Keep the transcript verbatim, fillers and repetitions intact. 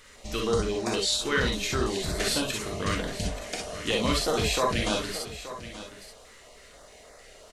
deliver the wheel square and true, which is essential for burning. Yeah, most of the sharpening methods.